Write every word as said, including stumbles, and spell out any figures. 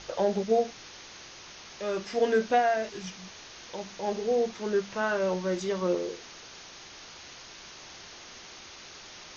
En gros, euh, pour ne pas, en, en gros, pour ne pas, euh, on va dire, euh,